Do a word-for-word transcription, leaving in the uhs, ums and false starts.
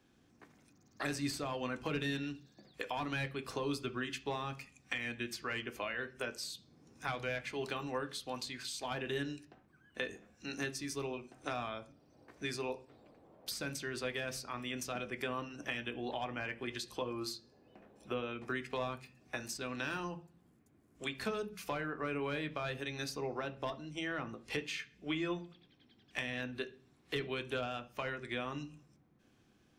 As you saw, when I put it in, it automatically closed the breech block, and it's ready to fire. That's how the actual gun works. Once you slide it in, it hits these little uh, these little sensors, I guess, on the inside of the gun, and it will automatically just close the breech block. And so now we could fire it right away by hitting this little red button here on the pitch wheel, and it would uh, fire the gun.